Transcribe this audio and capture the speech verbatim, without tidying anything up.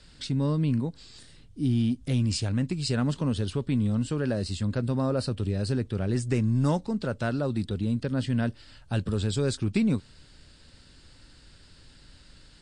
próximo domingo. Y, e inicialmente quisiéramos conocer su opinión sobre la decisión que han tomado las autoridades electorales de no contratar la auditoría internacional al proceso de escrutinio.